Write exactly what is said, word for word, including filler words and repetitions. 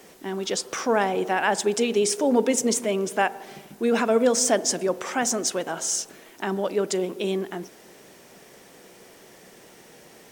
And we just pray that as we do these formal business things, that we will have a real sense of your presence with us and what you're doing in and